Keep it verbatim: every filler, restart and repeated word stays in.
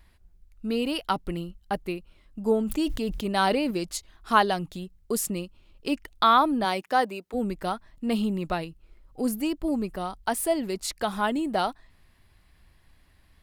ਮੇਰੇ ਆਪਣੇ ਅਤੇ ਗੋਮਤੀ ਕੇ ਕਿਨਾਰੇ ਵਿੱਚ, ਹਾਲਾਂਕਿ, ਉਸਨੇ ਇੱਕ ਆਮ ਨਾਇਕਾ ਦੀ ਭੂਮਿਕਾ ਨਹੀਂ ਨਿਭਾਈ, ਉਸਦੀ ਭੂਮਿਕਾ ਅਸਲ ਵਿੱਚ ਕਹਾਣੀ ਦਾ